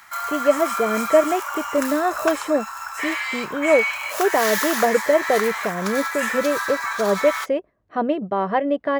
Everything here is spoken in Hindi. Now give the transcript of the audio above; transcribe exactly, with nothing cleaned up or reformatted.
कि यह जानकर मैं कितना खुश हूँ कि सीईओ खुद आगे बढ़कर परेशानियों से घिरे इस प्रोजेक्ट से हमें बाहर निकाल